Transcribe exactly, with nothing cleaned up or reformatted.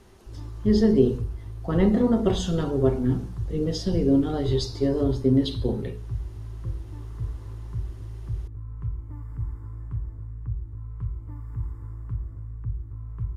És a dir, quan entra una persona a governar, primer se li dóna la gestió dels diners públics.